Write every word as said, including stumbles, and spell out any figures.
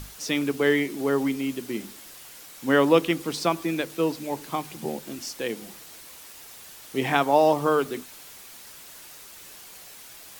seem to be where we need to be. We are looking for something that feels more comfortable and stable. We have all heard the